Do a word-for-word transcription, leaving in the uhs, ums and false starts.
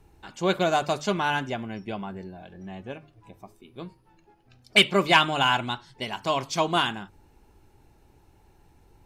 Ah, ci vuoi quella da torcia umana? Andiamo nel bioma del, del Nether, che fa figo. E proviamo l'arma della torcia umana.